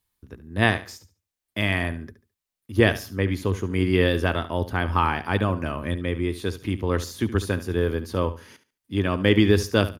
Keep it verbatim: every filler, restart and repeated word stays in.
the next. And yes, maybe social media is at an all-time high. I don't know. And maybe it's just people are super sensitive. And so, you know, maybe this stuff